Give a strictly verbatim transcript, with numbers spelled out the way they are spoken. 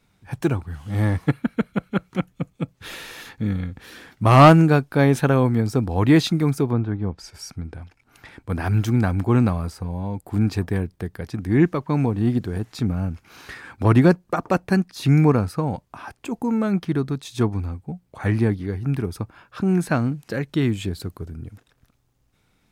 했더라고요. 예. 예. 마흔 가까이 살아오면서 머리에 신경 써본 적이 없었습니다. 뭐 남중남고를 나와서 군 제대할 때까지 늘 빡빡머리이기도 했지만 머리가 빳빳한 직모라서 아, 조금만 길어도 지저분하고 관리하기가 힘들어서 항상 짧게 유지했었거든요.